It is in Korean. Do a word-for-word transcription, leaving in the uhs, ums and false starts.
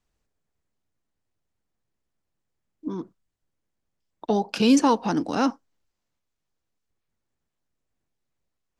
음. 어, 개인 사업하는 거야?